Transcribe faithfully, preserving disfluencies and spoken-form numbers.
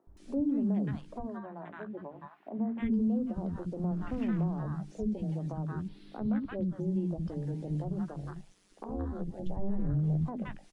During the night, colors are not visible, and as the neighborhoods with the nocturnal moths taken as a body are much less really decorated than butterflies, all of which I honor in their habits.